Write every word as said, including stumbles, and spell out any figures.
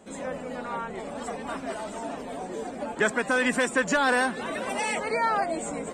Vi aspettate di festeggiare? Speriamo di sì.